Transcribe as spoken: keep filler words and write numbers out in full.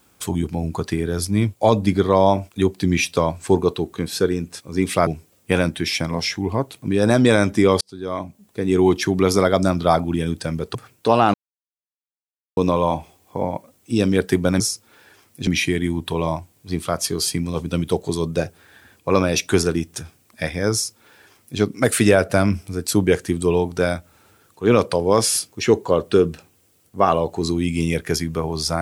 fogjuk magunkat érezni. Addigra egy optimista forgatókönyv szerint az infláció jelentősen lassulhat, ami nem jelenti azt, hogy a kenyér olcsóbb lesz, de legalább nem drágul ilyen ütemben. Talán vonala, ha ilyen mértékben nem, és nem is éri útól az inflációs színvonalat, mint amit okozott, de valamelyes közelít ehhez. És ott megfigyeltem, ez egy szubjektív dolog, de akkor jön a tavasz, akkor sokkal több vállalkozó igény érkezik be hozzánk.